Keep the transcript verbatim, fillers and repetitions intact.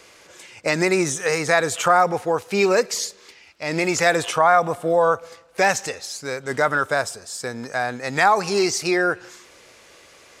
And then he's, he's had his trial before Felix. And then he's had his trial before Festus, the, the governor Festus. And, and, and now he is here